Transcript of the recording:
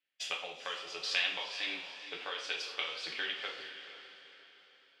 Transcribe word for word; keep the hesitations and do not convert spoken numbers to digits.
the whole process of sandboxing the process for security purposes.